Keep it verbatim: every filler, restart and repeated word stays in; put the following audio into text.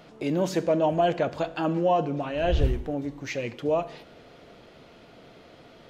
Et non, c'est pas normal qu'après un mois de mariage, elle n'ait pas envie de coucher avec toi.